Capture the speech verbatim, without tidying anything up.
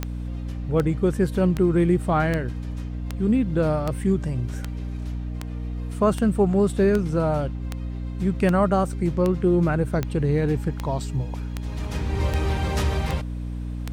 what ecosystem to really fire, you need uh, a few things. First and foremost is uh, you cannot ask people to manufacture hair if it costs more.